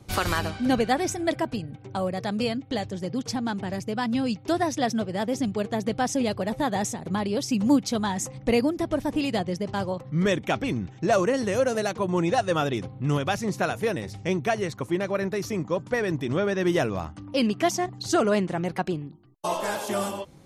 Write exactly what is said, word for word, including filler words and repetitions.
Formado. Novedades en Mercapin. Ahora también platos de ducha, mamparas de baño y todas las novedades en puertas de paso y acorazadas, armarios y mucho más. Pregunta por facilidades de pago. Mercapin, Laurel de Oro de la Comunidad de Madrid. Nuevas instalaciones en calle Escofina cuarenta y cinco, P veintinueve de Villalba. En mi casa solo entra Mercapin.